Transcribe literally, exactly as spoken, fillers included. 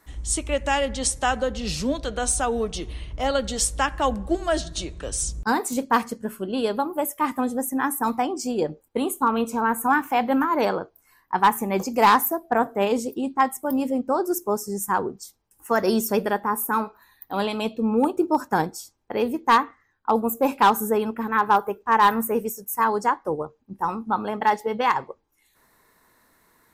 Secretária de Estado Adjunta da Saúde, ela destaca algumas dicas. Antes de partir para a folia, vamos ver se o cartão de vacinação está em dia, principalmente em relação à febre amarela. A vacina é de graça, protege e está disponível em todos os postos de saúde. Fora isso, a hidratação é um elemento muito importante para evitar alguns percalços aí no carnaval, ter que parar num serviço de saúde à toa. Então, vamos lembrar de beber água.